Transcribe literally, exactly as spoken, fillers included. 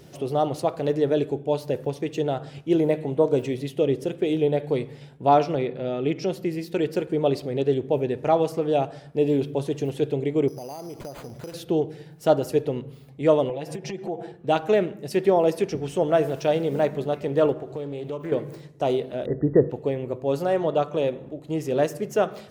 Što znamo, svaka nedelja Velikog posta je posvećena ili nekom događaju iz istorije crkve ili nekoj važnoj ličnosti iz istorije crkve. Imali smo i nedelju pobjede pravoslavlja, nedelju posvećenu Svetom Grigoriju Palami, Časnom krstu, sada Svetom Jovanu Lestvičniku. Dakle, Sveti Jovan Lestvičnik u svom najznačajnijem, najpoznatijem delu po kojem je i dobio taj epitet po kojem ga poznajemo, dakle u knjizi Lestvica,